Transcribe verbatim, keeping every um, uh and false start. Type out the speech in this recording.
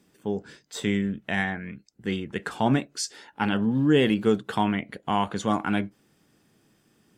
to um, the the comics, and a really good comic arc as well, and a